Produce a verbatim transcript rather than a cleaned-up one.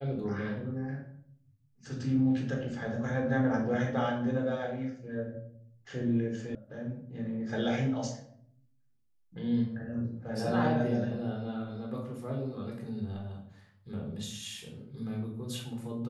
حلو والله. لحد فطير ممكن تاكله في حياتك. واحنا بنعمل عند واحد بقى عندنا بقى ايه في في ال... في فاهم يعني فلاحين اصلا. امم. فاهم بس فلا انا لا لا عادي لا يعني، لا. انا انا انا باكله فعلا، ولكن آه، ما مش ما بيكونش مفضل